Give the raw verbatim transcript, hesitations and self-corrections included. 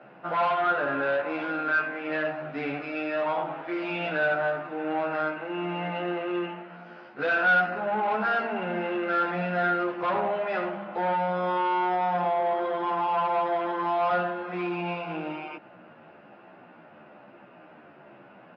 قال لئن لم يهدني ربي لأكونن لأكونن من القوم الضالين